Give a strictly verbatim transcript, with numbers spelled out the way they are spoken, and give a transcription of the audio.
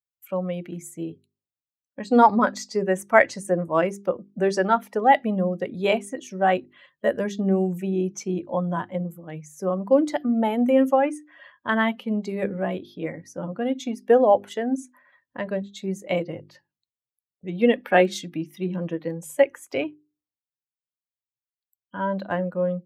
from A B C. There's not much to this purchase invoice, but there's enough to let me know that yes, it's right that there's no V A T on that invoice. So I'm going to amend the invoice and I can do it right here. So I'm going to choose Bill Options. I'm going to choose Edit. The unit price should be three hundred and sixty. And I'm going